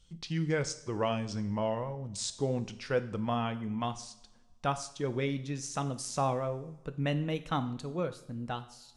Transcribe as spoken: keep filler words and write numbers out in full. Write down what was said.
Heat you guessed the rising morrow, and scorn to tread the mire you must. Dust your wages, son of sorrow, but men may come to worse than dust.